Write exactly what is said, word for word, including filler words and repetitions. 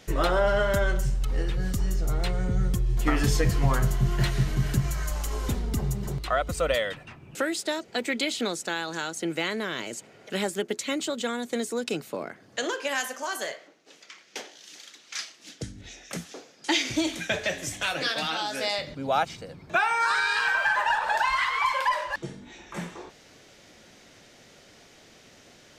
Months. This is months. Here's a six more. Our episode aired. First up, a traditional style house in Van Nuys that has the potential Jonathan is looking for. And look, it has a closet. It's not, a, not closet. a closet. We watched it.